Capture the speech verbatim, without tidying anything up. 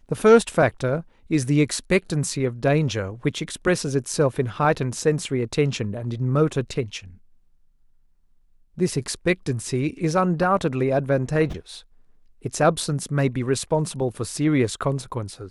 The first factor is the expectancy of danger, which expresses itself in heightened sensory attention and in motor tension. This expectancy is undoubtedly advantageous. Its absence may be responsible for serious consequences.